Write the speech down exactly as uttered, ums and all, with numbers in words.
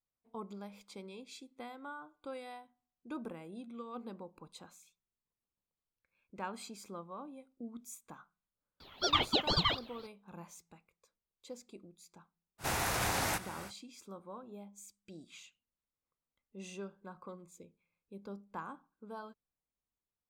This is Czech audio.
odlehčenější téma, to je dobré jídlo nebo počasí. Další slovo je úcta. Úcta neboli respekt. Český úcta. Další slovo je spíš. Ž na konci. Je to ta vel